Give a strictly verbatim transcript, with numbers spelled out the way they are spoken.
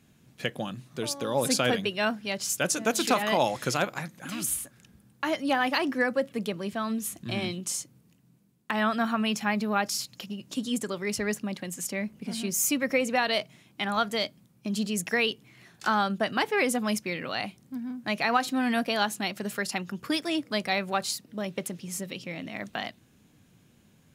Pick one. There's, they're all it's exciting. Like bingo. Yeah, just, that's a, that's a tough call because I, I, I don't. I, yeah, like I grew up with the Ghibli films, mm-hmm. and I don't know how many times I watched Kiki, Kiki's Delivery Service with my twin sister because mm-hmm. she was super crazy about it, and I loved it. And Gigi's great, um, but my favorite is definitely Spirited Away. Mm-hmm. Like I watched Mononoke last night for the first time completely. Like I've watched like bits and pieces of it here and there, but